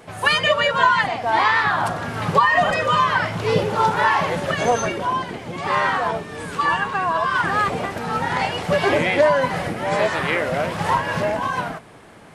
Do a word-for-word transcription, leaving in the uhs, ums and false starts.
When do we want it? Now. What do we want? Equal rights. When do we want it? Now. What do we want? Equal rights. He isn't here, right?